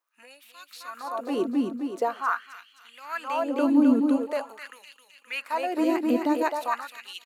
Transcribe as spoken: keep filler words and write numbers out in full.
ᱡᱟᱦᱟᱸ ᱞᱚ ᱞᱤᱝᱰᱳ ᱧᱩᱛᱩᱢ ᱛᱮ ᱩᱯᱨᱩᱢ ᱢᱮᱜᱷᱟᱞᱚᱭ ᱨᱮᱭᱟᱜ ᱮᱴᱟᱜᱟᱜ ᱥᱚᱱᱚᱛ ᱵᱤᱨ